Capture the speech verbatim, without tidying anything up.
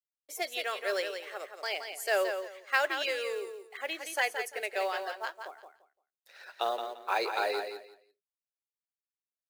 You said you don't really have a plan. So how do you how do you decide what's going to go on the platform? Um, I, I